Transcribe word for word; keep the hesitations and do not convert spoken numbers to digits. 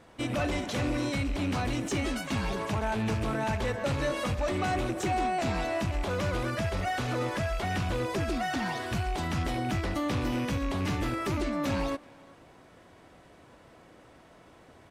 গলি খেমি এন্টি মারিছে পড়ার লোকের আগে তোতে সপই মারিছে